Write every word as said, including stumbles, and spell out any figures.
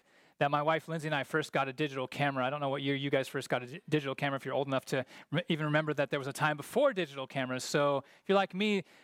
that my wife, Lindsay, and I first got a digital camera. I don't know what year you guys first got a d- digital camera, if you're old enough to re- even remember that there was a time before digital cameras. So if you're like me,